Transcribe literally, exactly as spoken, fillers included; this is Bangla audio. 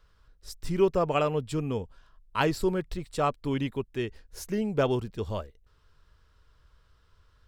স্থিরতা বাড়ানোর জন্য আইসোমেট্রিক চাপ তৈরি করতে স্লিং ব্যবহৃত হয়।